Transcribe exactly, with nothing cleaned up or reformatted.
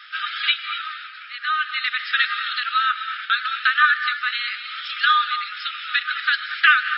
Tutti, le donne, le persone con l'utero a allontanarsi a fare chilometri, insomma, un percorso sacro.